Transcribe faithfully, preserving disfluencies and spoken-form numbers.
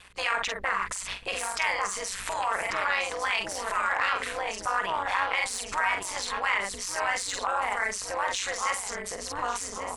The archer backs, extends his fore and hind legs far out from his body, and spreads his webs so as to offer as much resistance as possible.